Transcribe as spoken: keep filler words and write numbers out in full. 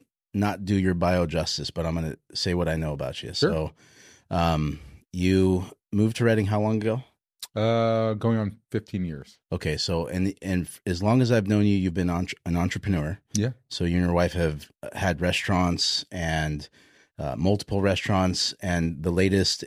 not do your bio justice, but I'm going to say what I know about you. Sure. So um, you moved to Reading how long ago? Uh, going on fifteen years. Okay. So, and, and as long as I've known you, you've been entre- an entrepreneur. Yeah. So you and your wife have had restaurants and uh, multiple restaurants. And the latest